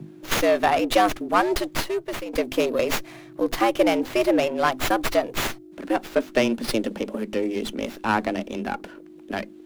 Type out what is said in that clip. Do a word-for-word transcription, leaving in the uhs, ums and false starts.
Survey, just one to two percent of Kiwis will take an amphetamine-like substance. But about fifteen percent of people who do use meth are going to end up, you know,